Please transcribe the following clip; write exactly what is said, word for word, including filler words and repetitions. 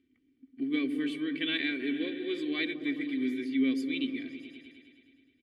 Well, first, can I? Uh, what was? Why did they think it was this U L Sweeney guy?